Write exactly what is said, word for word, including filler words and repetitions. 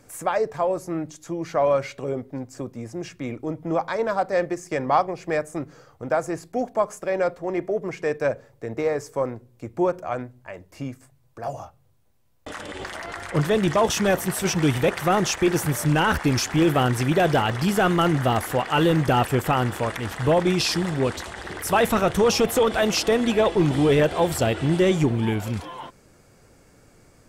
zweitausend Zuschauer strömten zu diesem Spiel und nur einer hatte ein bisschen Magenschmerzen und das ist Buchbox-Trainer Toni Bobenstetter, denn der ist von Geburt an ein Tiefblauer. Und wenn die Bauchschmerzen zwischendurch weg waren, spätestens nach dem Spiel waren sie wieder da. Dieser Mann war vor allem dafür verantwortlich, Bobby Schuhwood. Zweifacher Torschütze und ein ständiger Unruheherd auf Seiten der Junglöwen.